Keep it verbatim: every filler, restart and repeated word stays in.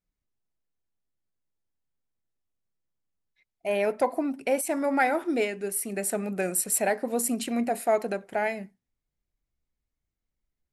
É, eu tô com. Esse é o meu maior medo, assim, dessa mudança. Será que eu vou sentir muita falta da praia?